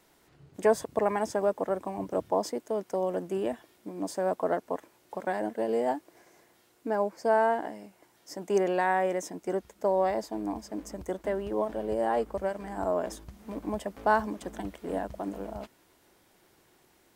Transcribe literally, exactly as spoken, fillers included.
Yo por lo menos salgo a correr con un propósito todos los días, no salgo a correr por correr en realidad. Me gusta eh, sentir el aire, sentir todo eso, ¿no? Sentirte vivo en realidad, y correr me ha dado eso. Mucha paz, mucha tranquilidad cuando lo hago.